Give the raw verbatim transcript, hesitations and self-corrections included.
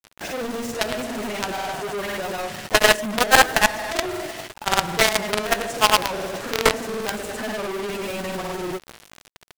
children's studies, we may have that window that's more effective um, than what it's called, the creative movements, kind of a reading game and one